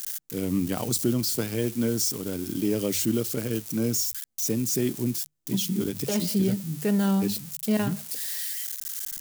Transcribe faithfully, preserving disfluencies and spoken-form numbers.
ähm, ja, Ausbildungsverhältnis oder Lehrer-Schüler-Verhältnis, Sensei und Deshi oder Deshi? Deshi, genau. Deshi. Ja. Mhm.